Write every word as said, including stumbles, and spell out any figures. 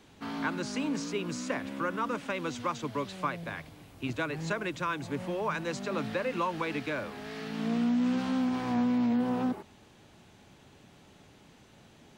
And the scene seems set for another famous Russell Brooks fight back. He's done it so many times before, and there's still a very long way to go.